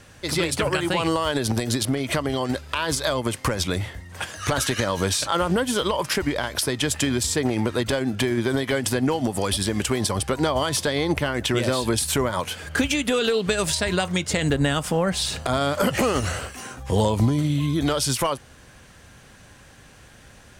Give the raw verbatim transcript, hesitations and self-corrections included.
It's, it's not really one-liners and things. It's me coming on as Elvis Presley. Plastic Elvis. And I've noticed a lot of tribute acts, they just do the singing, but they don't do, then they go into their normal voices in between songs. But no, I stay in character yes. as Elvis throughout. Could you do a little bit of, say, Love Me Tender now for us? Uh, love me. No, it's as far as...